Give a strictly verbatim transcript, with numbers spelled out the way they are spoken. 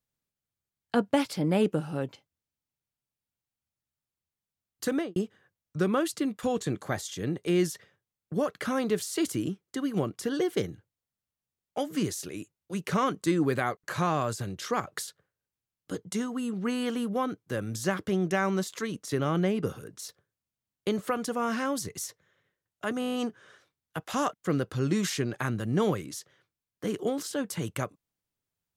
A better neighbourhood. To me, the most important question is, what kind of city do we want to live in? Obviously, we can't do without cars and trucks. But do we really want them zapping down the streets in our neighbourhoods? In front of our houses? I mean, apart from the pollution and the noise, they also take up